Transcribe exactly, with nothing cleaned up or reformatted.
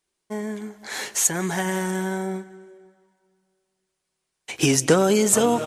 Somehow his door is open.